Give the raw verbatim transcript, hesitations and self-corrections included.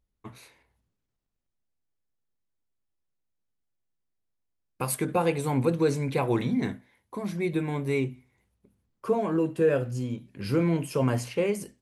Parce que par exemple, votre voisine Caroline, quand je lui ai demandé quand l'auteur dit je monte sur ma chaise,